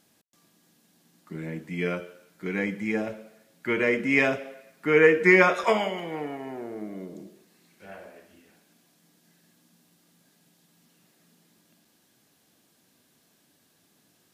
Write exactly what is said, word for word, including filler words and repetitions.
Good idea, good idea, good idea, good idea. Oh! Bad idea.